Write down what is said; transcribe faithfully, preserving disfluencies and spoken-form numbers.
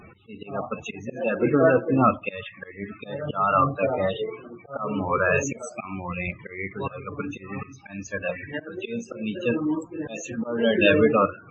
लीजिएगा purchases debit हो जाते हैं और कैश क्रेडिट कैश जा रहा होता है, कैश कम हो रहा है, सिक्स कम हो रहे हैं, क्रेडिट हो जाएगा। परचेजेस एक्सपेंस है डेबिट, परचेज फर्नीचर एसेट बढ़ रहा है डेबिट और